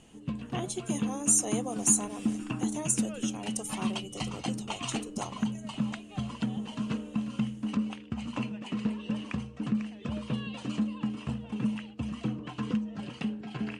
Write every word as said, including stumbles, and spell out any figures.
هرچه که هست سایه بالا سرمه. بهتر از توی شهرتو فراری دادی با دو تا بچه تو دامنه.